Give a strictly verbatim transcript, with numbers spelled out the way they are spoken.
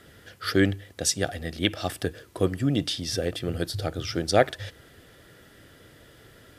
Schön, dass ihr eine lebhafte Community seid, wie man heutzutage so schön sagt.